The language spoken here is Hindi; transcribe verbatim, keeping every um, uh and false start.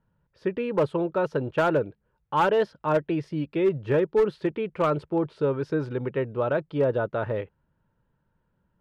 सिटी बसों का संचालन आरएसआरटीसी के Jaipur city transport services limited द्वारा किया जाता है।